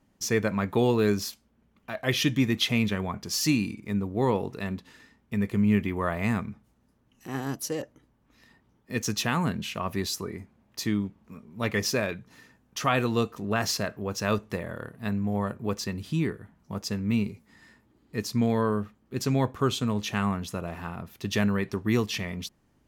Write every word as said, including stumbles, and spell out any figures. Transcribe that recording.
say that my goal is I, I should be the change I want to see in the world and in the community where I am. That's it. It's a challenge, obviously, to, like I said, try to look less at what's out there and more at what's in here, what's in me. It's more, it's a more personal challenge that I have to generate the real change.